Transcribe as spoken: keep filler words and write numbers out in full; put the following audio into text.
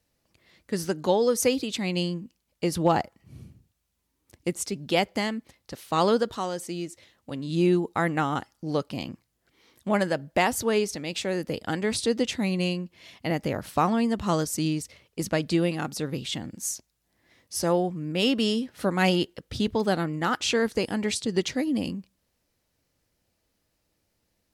Because the goal of safety training is what? It's to get them to follow the policies when you are not looking. One of the best ways to make sure that they understood the training and that they are following the policies is by doing observations. So maybe for my people that I'm not sure if they understood the training,